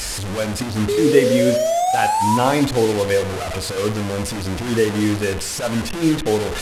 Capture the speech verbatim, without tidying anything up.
When season two debuts, that's nine total available episodes, and when season three debuts, it's seventeen total.